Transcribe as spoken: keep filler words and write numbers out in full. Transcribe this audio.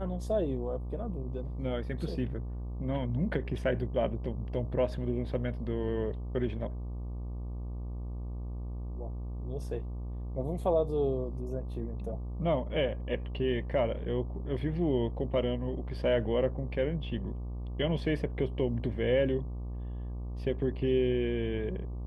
Ah, não saiu, é porque na dúvida, né? Não, isso é impossível. Não, nunca que sai dublado tão, tão próximo do lançamento do original. Bom, não sei. Mas vamos falar do, dos antigos, então. Não, é, é porque, cara, eu, eu vivo comparando o que sai agora com o que era antigo. Eu não sei se é porque eu estou muito velho, se é porque